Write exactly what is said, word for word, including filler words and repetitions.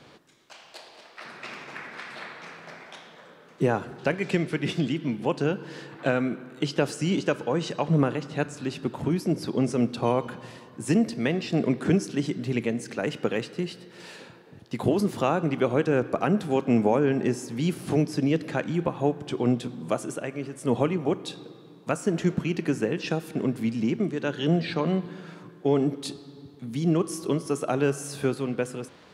Ja, danke Kim für die lieben Worte. Ähm, ich darf Sie, ich darf euch auch nochmal recht herzlich begrüßen zu unserem Talk Sind Menschen und künstliche Intelligenz gleichberechtigt? Die großen Fragen, die wir heute beantworten wollen, ist, wie funktioniert K I überhaupt und was ist eigentlich jetzt nur Hollywood? Was sind hybride Gesellschaften und wie leben wir darin schon? Und wie nutzt uns das alles für so ein besseres